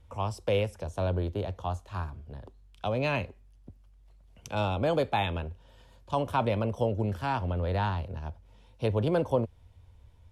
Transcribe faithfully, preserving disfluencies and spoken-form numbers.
cross space กับ celebrity across time นะเอาไว้ง่ายเอ่อไม่ต้องไปแปลมันทองคำเนี่ยมันคงคุณค่าของมันไว้ได้นะครับเหตุผลที่มันคง